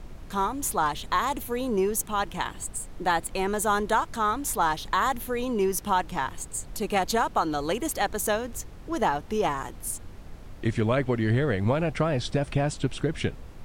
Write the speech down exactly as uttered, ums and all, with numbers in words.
com slash ad-free news podcasts. That's amazon.com slash ad-free news podcasts to catch up on the latest episodes without the ads. If you like what you're hearing, why not try a StephCast subscription?